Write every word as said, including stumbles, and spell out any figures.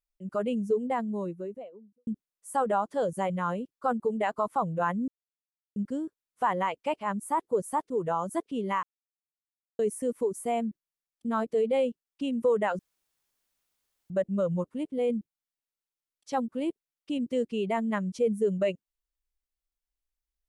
có Đinh Dũng đang ngồi với vẻ ung dung, sau đó thở dài nói, con cũng đã có phỏng đoán. Nhưng cứ, vả lại cách ám sát của sát thủ đó rất kỳ lạ. Mời sư phụ xem. Nói tới đây, Kim Vô Đạo bật mở một clip lên. Trong clip, Kim Tư Kỳ đang nằm trên giường bệnh.